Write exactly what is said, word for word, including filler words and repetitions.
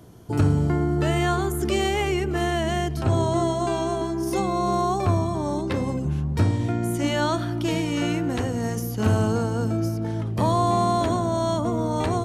Beyaz giyime toz olur, siyah giyime söz.